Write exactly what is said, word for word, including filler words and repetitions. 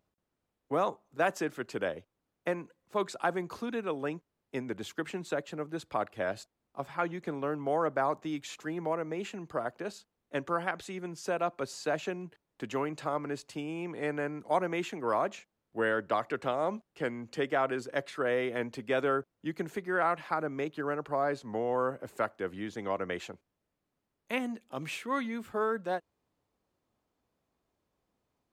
Well, that's it for today. And folks, I've included a link in the description section of this podcast of how you can learn more about the extreme automation practice and perhaps even set up a session to join Tom and his team in an automation garage where Doctor Tom can take out his X-ray and together you can figure out how to make your enterprise more effective using automation. And I'm sure you've heard that